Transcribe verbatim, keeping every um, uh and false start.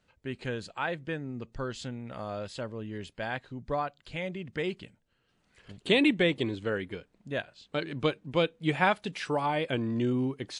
because I've been the person uh, several years back who brought candied bacon. Candied bacon is very good. Yes. But but, but you have to try a new ex-